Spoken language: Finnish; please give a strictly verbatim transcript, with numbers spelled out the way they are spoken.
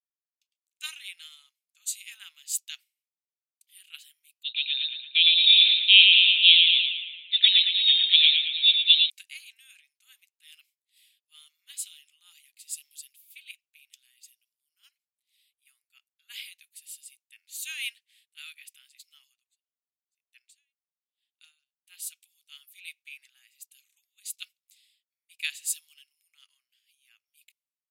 Tarinaa tosielämästä. Herrasen Mikko. Mutta ei Nyörin toimittajana, vaan mä sain lahjaksi semmosen filippiiniläisen munan, jonka lähetyksessä sitten söin, tai oikeastaan siis nauhoituksessa sitten söin. Ö, tässä puhutaan filippiiniläisistä ruuista, mikä se semmonen muna on ja mikä